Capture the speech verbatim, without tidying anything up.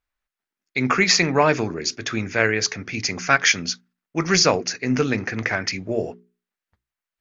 Increasing rivalries between various competing factions would result in the Lincoln County War.